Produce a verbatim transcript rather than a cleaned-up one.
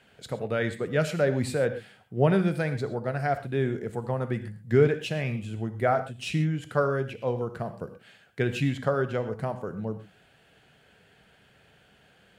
a couple of days. But yesterday we said one of the things that we're going to have to do if we're going to be good at change is we've got to choose courage over comfort. We've got to choose courage over comfort. And we're